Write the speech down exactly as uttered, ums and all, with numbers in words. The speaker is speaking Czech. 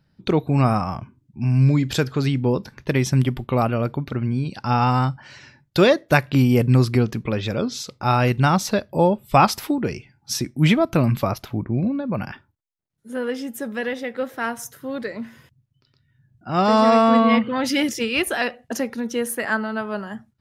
trochu na můj předchozí bod, který jsem ti pokládal jako první, a to je taky jedno z guilty pleasures a jedná se o fast foody. Jsi uživatelem fast foodů nebo ne? Záleží, co bereš jako fast foody. A... Takže mi klidně jak můžeš říct a řeknu ti, jestli ano nebo ne.